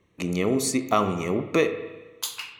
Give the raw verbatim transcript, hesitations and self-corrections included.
nyeusi au nyeupe?